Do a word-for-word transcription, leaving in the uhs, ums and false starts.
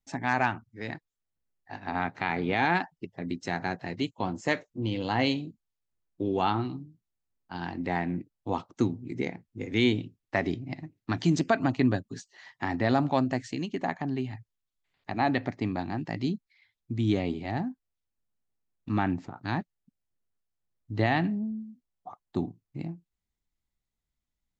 sekarang, gitu ya. Uh, kayak kita bicara tadi konsep nilai uang uh, dan waktu, gitu ya. Jadi tadi ya, makin cepat makin bagus. Nah, dalam konteks ini kita akan lihat karena ada pertimbangan tadi biaya, manfaat, dan waktu. Ya.